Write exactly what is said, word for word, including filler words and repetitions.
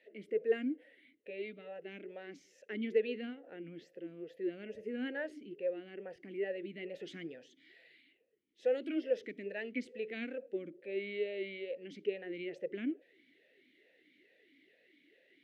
este plan que va a dar más años de vida a nuestros ciudadanos y ciudadanas y que va a dar más calidad de vida en esos años. Son otros los que tendrán que explicar por qué no se quieren adherir a este plan.